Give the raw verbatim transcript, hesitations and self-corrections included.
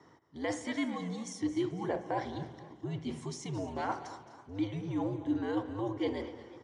La cérémonie se déroule à Paris, rue des Fossés-Montmartre, mais l'union demeure morganatique.